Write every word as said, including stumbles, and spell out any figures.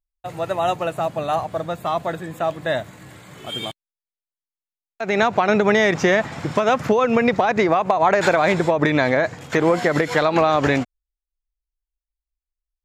மொதல் வாழைப்பழம் சாப்பிடலாம், அப்புறமா சாப்பாடு செஞ்சு சாப்பிட்டு பார்த்துக்கலாம். பார்த்தீங்கன்னா பன்னெண்டு மணி ஆயிடுச்சு. இப்போ தான் ஃபோன் பண்ணி பார்த்தி வாப்பா வாடகை தர வாங்கிட்டு போ அப்படின்னாங்க. சரி ஓகே அப்படியே கிளம்பலாம் அப்படின்னு